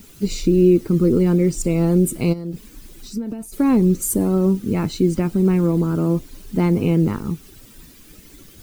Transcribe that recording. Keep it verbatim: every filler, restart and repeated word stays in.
she completely understands, and she's my best friend. So yeah, she's definitely my role model then and now.